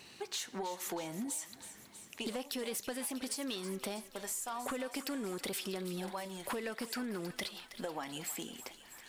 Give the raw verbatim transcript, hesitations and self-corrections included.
Il vecchio rispose semplicemente: quello che tu nutri, figlio mio, quello che tu nutri.